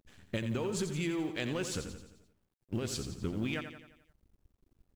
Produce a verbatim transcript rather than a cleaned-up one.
And those of you, and listen, listen, that we are